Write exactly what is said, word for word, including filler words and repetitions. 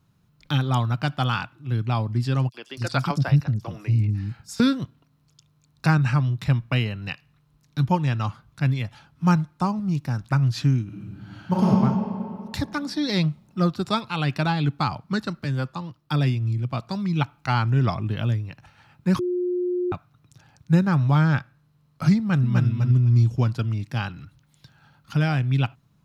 อ่าเรานักการตลาดหรือเรา Digital Marketing ก็จะเข้าใจกันตรงนี้ซึ่งการทำแคมเปญเนี่ยอันพวกเนี้ยเนาะการนี้มันต้องมีการตั้งชื่อบางคนบอกว่าแค่ตั้งชื่อเองเราจะตั้งอะไรก็ได้หรือเปล่าไม่จำเป็นจะต้องอะไรอย่างนี้หรือเปล่าต้องมีหลักการด้วยหรอหรืออะไรเงี้ยในแนะนำว่าเฮ้ยมันมันมันมีควรจะมีการเขาเรียกอะไรมีหลัก